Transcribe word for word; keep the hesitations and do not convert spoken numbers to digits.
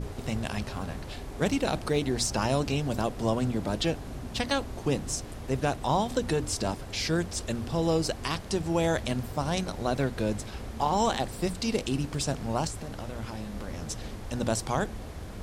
Anything iconic. Ready to upgrade your style game without blowing your budget? Check out Quince. They've got all the good stuff, shirts and polos, activewear, and fine leather goods, all at fifty to eighty percent less than other high-end brands. And the best part?